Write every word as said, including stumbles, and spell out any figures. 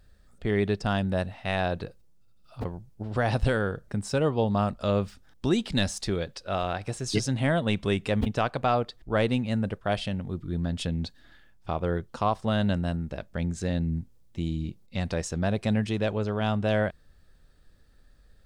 period of time that had a rather considerable amount of bleakness to it. Uh, I guess it's just yeah. inherently bleak. I mean, talk about writing in the Depression. We, we mentioned Father Coughlin, and then that brings in the anti-Semitic energy that was around there.